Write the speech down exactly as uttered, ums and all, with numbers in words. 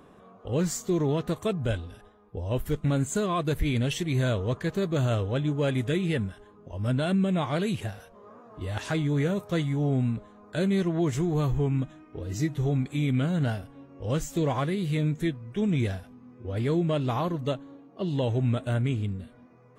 استر وتقبل، ووفق من ساعد في نشرها وكتبها ولوالديهم ومن أمن عليها. يا حي يا قيوم أنر وجوههم وزدهم إيمانا، واستر عليهم في الدنيا ويوم العرض، اللهم آمين.